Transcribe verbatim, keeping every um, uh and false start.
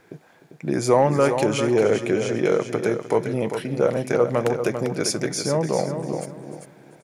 les ondes là, que j'ai euh, que j'ai euh, peut-être pas bien pris là, à l'intérieur de ma note technique de sélection. Donc, donc